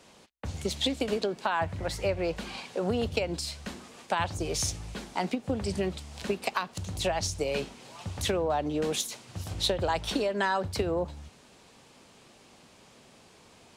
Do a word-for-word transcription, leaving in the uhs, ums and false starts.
This pretty little park was every weekend parties, and people didn't pick up the trash they threw unused. So like here now too.